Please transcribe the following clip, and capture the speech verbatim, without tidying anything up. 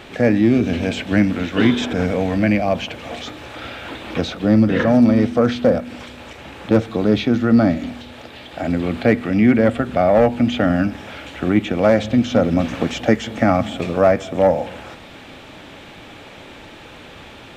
Tell you that this agreement was reached uh, over many obstacles. This agreement is only a first step. Difficult issues remain, and it will take renewed effort by all concerned to reach a lasting settlement which takes account of the rights of all.